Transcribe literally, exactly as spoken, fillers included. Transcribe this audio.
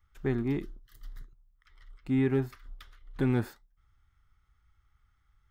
belgi girizdiniz.